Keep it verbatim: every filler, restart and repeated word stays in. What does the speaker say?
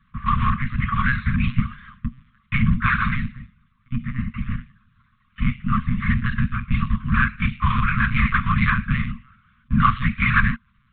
Por favor, que se mejore el servicio educadamente y tened que ver que los dirigentes del Partido Popular que cobran a dieta por ir al pleno no se quedan en